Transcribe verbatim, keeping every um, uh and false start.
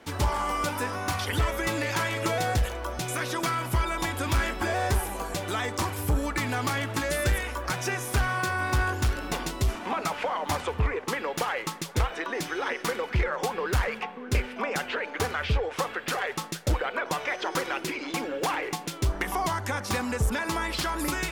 Want it. She loving the high grade. So she want follow me to my place. Like cook food in my place. I just saw. Man a farmer so great, me no buy. Not to live life, me no care who no like. If me a drink, then I show from the drive. Could I never catch up in a D U I? Before I catch them, they smell my shiny.